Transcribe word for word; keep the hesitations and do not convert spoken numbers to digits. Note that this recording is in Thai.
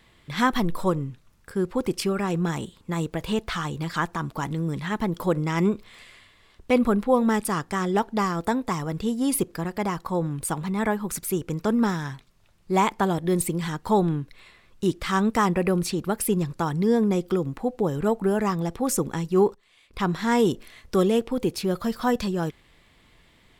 ห้าพัน คนคือผู้ติดเชื้อรายใหม่ในประเทศไทยนะคะต่ำกว่า หนึ่งหมื่นห้าพัน คนนั้นเป็นผลพวงมาจากการล็อกดาวน์ตั้งแต่วันที่ยี่สิบกรกฎาคมสองพันห้าร้อยหกสิบสี่เป็นต้นมาและตลอดเดือนสิงหาคมอีกทั้งการระดมฉีดวัคซีนอย่างต่อเนื่องในกลุ่มผู้ป่วยโรคเรื้อรังและผู้สูงอายุทำให้ตัวเลขผู้ติดเชื้อค่อยๆทยอย